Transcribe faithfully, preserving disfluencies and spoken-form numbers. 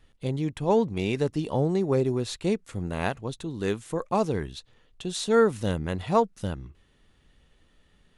and you told me that the only way to escape from that was to live for others, to serve them and help them.